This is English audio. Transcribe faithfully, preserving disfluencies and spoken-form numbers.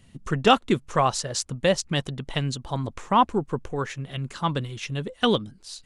productive process, the best method depends upon the proper proportion and combination of elements.